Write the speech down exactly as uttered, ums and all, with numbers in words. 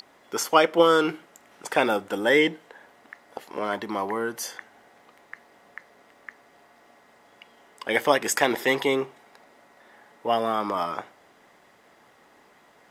The swipe one is kind of delayed when I do my words. Like I feel like it's kind of thinking while I'm uh,